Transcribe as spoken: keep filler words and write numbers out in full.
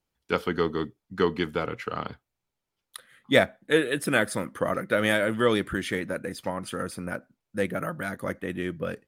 definitely go go go give that a try. Yeah, it, it's an excellent product. I mean, I, I really appreciate that they sponsor us and that they got our back like they do. But